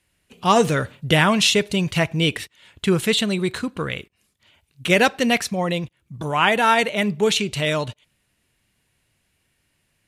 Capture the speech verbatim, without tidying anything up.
other downshifting techniques to efficiently recuperate. Get up the next morning, bright-eyed and bushy-tailed,